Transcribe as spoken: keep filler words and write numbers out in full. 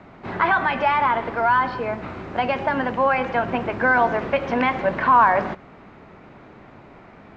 I helped my dad out at the garage here, but I guess some of the boys don't think that girls are fit to mess with cars.